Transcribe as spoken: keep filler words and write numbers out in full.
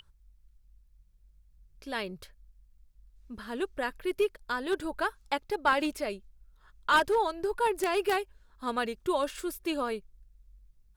Client, ভালো প্রাকৃতিক আলো ঢোকা একটা বাড়ি চাই। আধো অন্ধকার জায়গায় আমার একটু অস্বস্তি হয়।